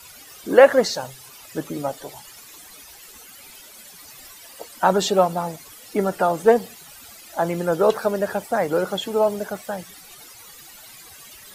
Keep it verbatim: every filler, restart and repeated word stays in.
לך לשם ותלמד תורה. אבא שלו אמר לו, אם אתה עוזב, אני מנבא אותך מנכסיי, לא יהיה לך שום דבר מנכסיי.